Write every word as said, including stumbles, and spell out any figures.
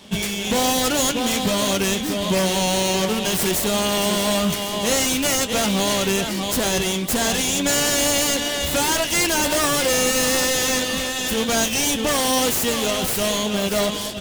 باران نگاره بارون سشار عین بهاره کریم کریمه فرقی نداره تو بقی باشه یا سامرا